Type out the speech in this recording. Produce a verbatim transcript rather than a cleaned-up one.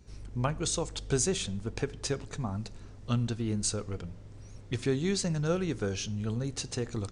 Microsoft positioned the pivot table command under the Insert ribbon. If you're using an earlier version, you'll need to take a look